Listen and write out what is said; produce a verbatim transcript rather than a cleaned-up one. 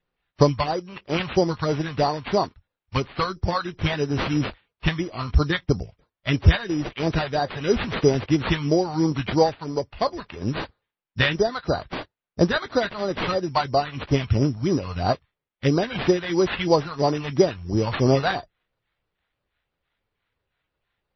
from Biden and former President Donald Trump. But third-party candidacies can be unpredictable. And Kennedy's anti-vaccination stance gives him more room to draw from Republicans than Democrats. And Democrats aren't excited by Biden's campaign. We know that. And many say they wish he wasn't running again. We also know that.